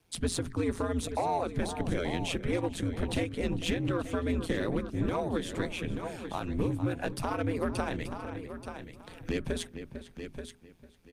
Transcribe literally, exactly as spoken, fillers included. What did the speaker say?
specifically affirms all Episcopalians should be able to partake in gender-affirming care with no restriction on movement, autonomy, or timing. The Episcopal